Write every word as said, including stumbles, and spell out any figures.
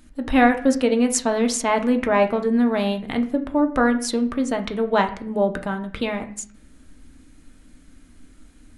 The parrot was getting its feathers sadly draggled in the rain, and the poor bird soon presented a wet and woebegone appearance.